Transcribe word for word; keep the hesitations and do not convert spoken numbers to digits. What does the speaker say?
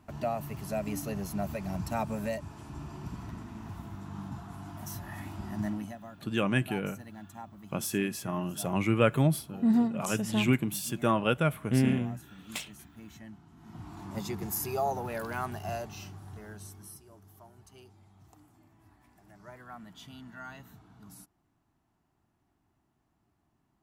off because obviously there's nothing on top of it. And then we have our te dire mec euh, bah c'est c'est un c'est un jeu vacances, euh, mm-hmm, arrête d'y jouer comme si c'était un vrai taf quoi. Mm. C'est... As you can see all the way around the edge, there's the sealed foam tape. And then right around the chain drive, you'll